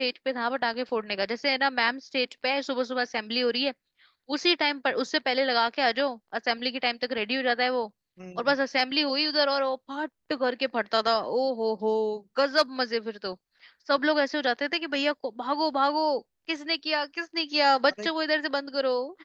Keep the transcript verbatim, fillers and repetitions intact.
Stage पे था पटाखे फोड़ने का, जैसे है ना मैम स्टेज पे है, सुबह सुबह असेंबली हो रही है, उसी टाइम पर उससे पहले लगा के आ जाओ, असेंबली के टाइम तक रेडी हो जाता है वो। और हम्म। बस असेंबली हुई उधर और वो फट करके फटता था, ओ हो हो गजब मजे फिर तो। सब लोग ऐसे हो जाते थे कि भैया को भागो भागो, किसने किया किसने किया, अरे बच्चों को इधर से बंद करो।